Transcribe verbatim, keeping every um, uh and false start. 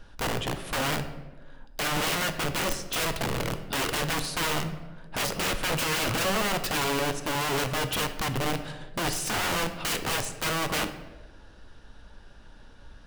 Page four. I wonder if this gentleman I ever saw has offered you a home to as though you have rejected me. You sound heartless dog.